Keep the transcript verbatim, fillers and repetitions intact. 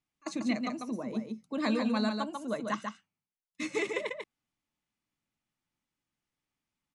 ชุดเนี่ยต้องสวยกูถ่ายรูปมาแล้วต้องสวยจ้ะ